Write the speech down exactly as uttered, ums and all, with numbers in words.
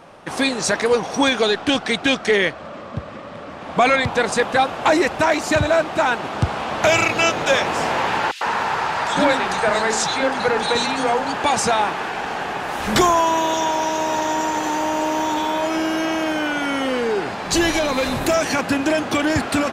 Defensa, qué buen juego de Tuque y Tuque. Balón interceptado. Ahí está y se adelantan. Hernández. Buena intervención, pero el peligro aún pasa. ¡Gol! Llega la ventaja, tendrán con esto.